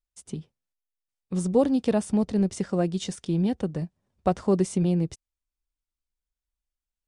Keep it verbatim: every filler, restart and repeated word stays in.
В сборнике рассмотрены психологические методы, подходы семейной психологии.